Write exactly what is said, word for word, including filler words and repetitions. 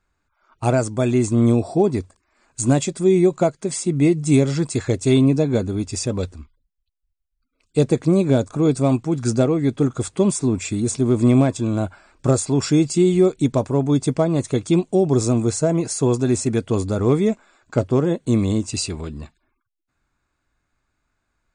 А раз болезнь не уходит, значит, вы ее как-то в себе держите, хотя и не догадываетесь об этом. Эта книга откроет вам путь к здоровью только в том случае, если вы внимательно прослушаете ее и попробуете понять, каким образом вы сами создали себе то здоровье, которое имеете сегодня.